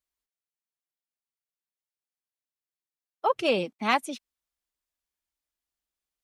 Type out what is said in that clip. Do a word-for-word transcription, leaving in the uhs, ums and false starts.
Okay, herzlich